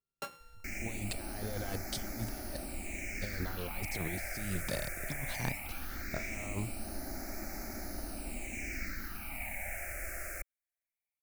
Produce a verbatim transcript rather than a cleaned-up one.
One guy that I give that, and I like to receive that. Okay. Um,